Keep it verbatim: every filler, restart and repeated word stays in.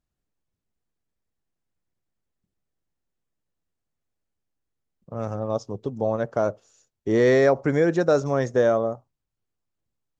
Aham, nossa, muito bom, né, cara? E é o primeiro dia das mães dela.